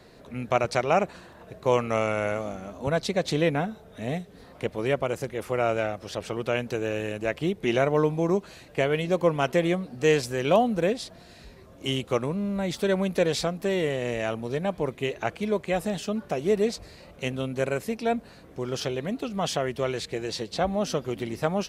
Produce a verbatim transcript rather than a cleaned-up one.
para charlar con uh, una chica chilena, ¿eh? que podría parecer que fuera de, pues absolutamente de, de aquí, Pilar Bolumburu, que ha venido con Materion desde Londres y con una historia muy interesante, eh, Almudena, porque aquí lo que hacen son talleres en donde reciclan pues los elementos más habituales que desechamos o que utilizamos